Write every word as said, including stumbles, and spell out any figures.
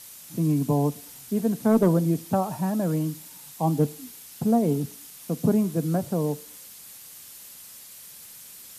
singing bowls. Even further, when you start hammering on the place, so putting the metal